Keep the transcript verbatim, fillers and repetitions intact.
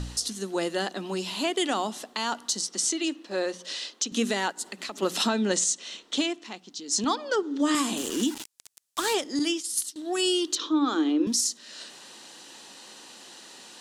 of the weather, and we headed off out to the city of Perth to give out a couple of homeless care packages. And on the way, I at least three times